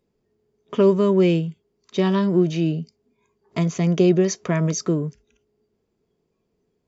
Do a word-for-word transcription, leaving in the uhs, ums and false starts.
Clover Way, Jalan Uji and Saint Gabriel's Primary School.